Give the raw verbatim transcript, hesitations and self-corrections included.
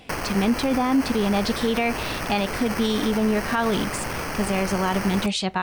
to mentor them, to be an educator, and it could be even your colleagues, because there's a lot of mentorship